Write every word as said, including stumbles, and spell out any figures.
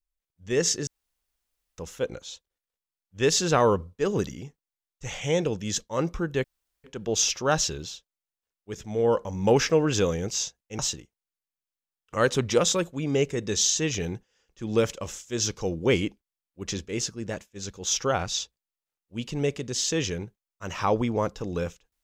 This is mental fitness. This is our ability to handle these unpredictable stresses with more emotional resilience and capacity. All right, so just like we make a decision to lift a physical weight, which is basically that physical stress, we can make a decision on how we want to lift